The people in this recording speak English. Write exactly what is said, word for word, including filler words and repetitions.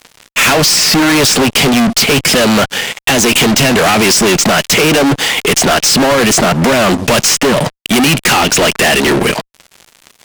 how seriously can you take them as a contender? Obviously, it's not Tatum, it's not Smart, it's not Brown, but still, you need cogs like that in your wheel.